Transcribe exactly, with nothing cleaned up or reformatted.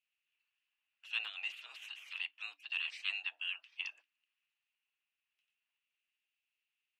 Prenant naissance sur les pompes de la chaîne de Burkeville.